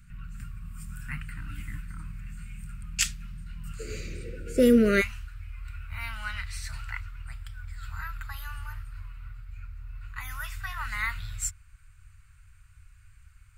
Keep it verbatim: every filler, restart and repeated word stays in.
Red curly hair girl. Same one. And I want it so bad. Like, I just want to play on one. I always play on Abby's.